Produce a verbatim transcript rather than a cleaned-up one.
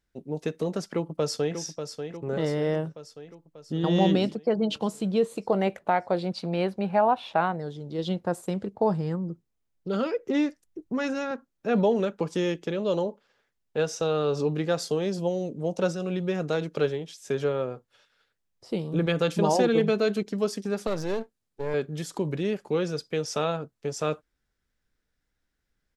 não ter tantas preocupações, preocupações, né? É, preocupações, preocupações. É um E momento que a gente conseguia se conectar com a gente mesmo e relaxar, né? Hoje em dia a gente tá sempre correndo. Aham, e mas é, é bom, né? Porque querendo ou não, essas obrigações vão, vão trazendo liberdade pra gente, seja Sim, liberdade financeira, moldam. liberdade do que você quiser fazer, é, descobrir coisas, pensar, pensar